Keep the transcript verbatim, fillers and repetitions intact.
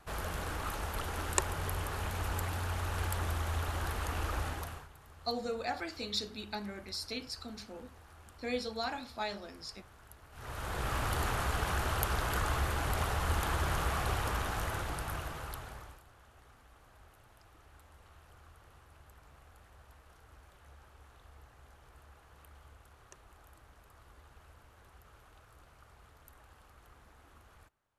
Although everything should be under the state's control, there is a lot of violence in